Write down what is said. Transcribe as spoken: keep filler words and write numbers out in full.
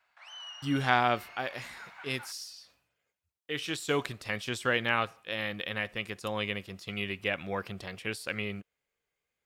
you have I, it's it's just so contentious right now, and and I think it's only going to continue to get more contentious. I mean,